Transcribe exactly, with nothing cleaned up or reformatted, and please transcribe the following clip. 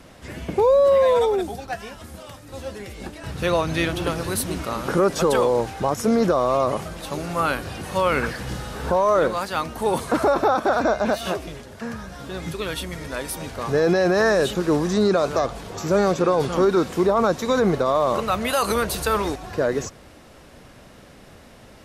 제가 여러분의 모공까지 쏘셔드리겠습니다. 저희가 언제 이런 촬영 해보겠습니까? 그렇죠. 맞죠? 맞습니다. 정말 헐 헐 이런 거 하지 않고 저는 무조건 열심히입니다. 알겠습니까? 네네네. 저기 우진이랑 딱 지성이 형처럼 그렇죠. 저희도 둘이 하나 찍어야 됩니다. 끝납니다. 그러면 진짜로. 오케이 알겠습니다.